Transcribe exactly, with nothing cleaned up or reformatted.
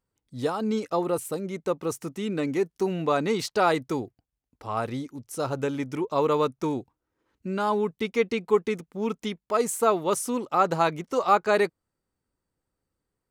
Yanni ಅವ್ರ ಸಂಗೀತ ಪ್ರಸ್ತುತಿ ನಂಗೆ ತುಂಬಾನೇ ಇಷ್ಟ ಆಯ್ತು. ಭಾರೀ ಉತ್ಸಾಹದಲ್ಲಿದ್ರು ಅವ್ರವತ್ತು. ನಾವು ಟಿಕೆಟ್ಟಿಗ್ ಕೊಟ್ಟಿದ್ ಪೂರ್ತಿ ಪೈಸಾ ವಸೂಲ್ ಆದ್ಹಾಗಿತ್ತು ಆ ಕಾರ್ಯಕ್ರಮ.